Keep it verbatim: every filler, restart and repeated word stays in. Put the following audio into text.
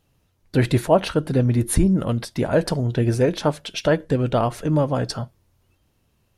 Durch die Fortschritte der Medizin und die Alterung der Gesellschaft steigt der Bedarf immer weiter.